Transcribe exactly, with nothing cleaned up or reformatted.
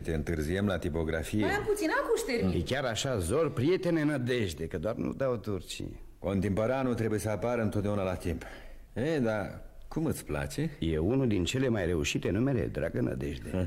Te întârziem la tipografie. Mai am puțin, acum șterg. E chiar așa, Zor, prietene nădejde, că doar nu dau turcii. Contemporanul trebuie să apară întotdeauna la timp. E, dar cum îți place? E unul din cele mai reușite numere, dragă nădejde.